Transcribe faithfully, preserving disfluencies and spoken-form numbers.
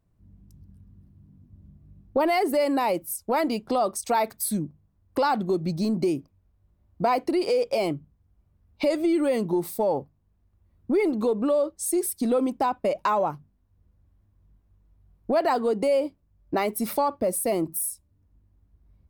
wednesday night wen di clock strike two cloud go begin dey. by three a m heavy rain go fall, wind go blow six kilometers per hour, weather go dey ninety-four percent.